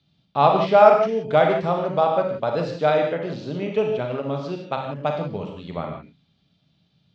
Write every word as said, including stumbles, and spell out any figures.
آبشار چھُ گاڑِ تھاونہٕ باپتھ بدس جایہِ پٮ۪ٹھ زٕ میٹر جنگلہٕ منٛزٕ پکنہٕ پتہٕ بوزنہٕ یِوان۔